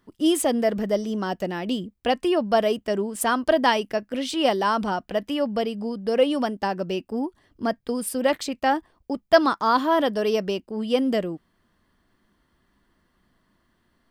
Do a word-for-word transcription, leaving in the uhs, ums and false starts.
ಈ ಸಂದರ್ಭದಲ್ಲಿ ಮಾತನಾಡಿ, ಪ್ರತಿಯೊಬ್ಬ ರೈತರು ಸಾಂಪ್ರದಾಯಿಕ ಕೃಷಿಯ ಲಾಭ ಪ್ರತಿಯೊಬ್ಬರಿಗೂ ದೊರೆಯುವಂತಾಗಬೇಕು ಮತ್ತು ಸುರಕ್ಷಿತ, ಉತ್ತಮ ಆಹಾರ ದೊರೆಯಬೇಕು ಎಂದರು.